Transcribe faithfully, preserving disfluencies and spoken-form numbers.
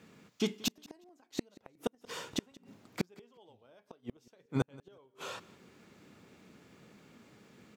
Do you, do you think anyone's actually going to pay for this? Do you think, because it is all the work, like you were saying there, Joe.